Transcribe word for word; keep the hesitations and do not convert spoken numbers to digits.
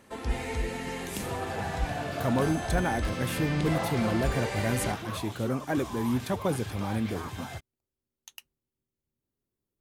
Kamaru tana a ƙarƙashin mulkin mallakar Faransa a shekarun alif ɗari takwas da tamanin da hudu.